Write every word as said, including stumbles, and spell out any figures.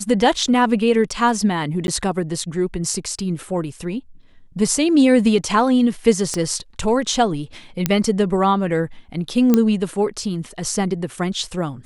was the Dutch navigator Tasman who discovered this group in sixteen forty-three. The same year, the Italian physicist Torricelli invented the barometer, and King Louis the fourteenth ascended the French throne.